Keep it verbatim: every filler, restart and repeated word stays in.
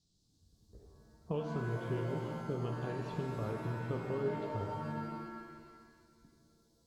Außer natürlich, wenn man eins von beiden verbeult hat.